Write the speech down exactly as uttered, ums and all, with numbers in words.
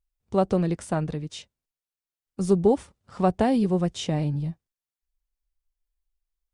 Платон Александрович. Зубов, хватая его в отчаянии.